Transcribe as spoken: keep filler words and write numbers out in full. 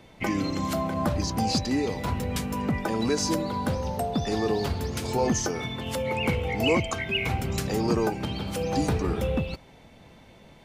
Do is be still and listen a little closer. Look a little deeper.